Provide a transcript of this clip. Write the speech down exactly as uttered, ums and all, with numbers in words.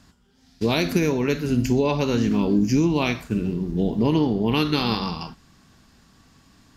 like에 원래 뜻은 좋아하다지만 would you like는 뭐 너는 원하나